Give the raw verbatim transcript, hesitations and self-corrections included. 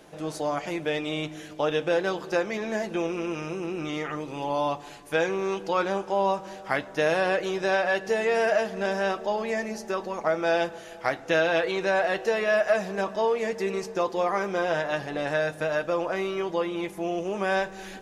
صاحبني قد بلغت من لدني عذرا فانطلقا حتى إذا أتيا أهلها قرية استطعما حتى إذا أتيا أهل قرية استطعما أهلها فأبوا أن يضيفوهما